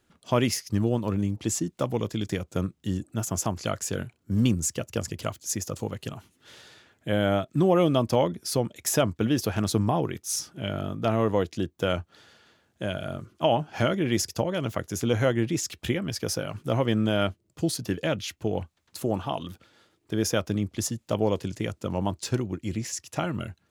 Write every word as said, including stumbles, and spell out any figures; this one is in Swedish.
har risknivån och den implicita volatiliteten i nästan samtliga aktier minskat ganska kraftigt de sista två veckorna. Eh, några undantag som exempelvis då Hennes och Mauritz. Eh, där har det varit lite eh, ja, högre risktagande faktiskt, eller högre riskpremie ska jag säga. Där har vi en eh, positiv edge på två komma fem. Det vill säga att den implicita volatiliteten, vad man tror i risktermer,